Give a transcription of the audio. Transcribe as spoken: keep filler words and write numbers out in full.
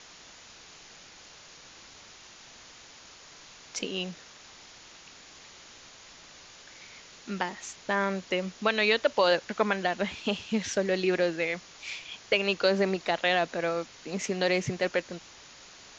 Sí, bastante. Bueno, yo te puedo recomendar solo libros de técnicos de mi carrera, pero si no eres intérprete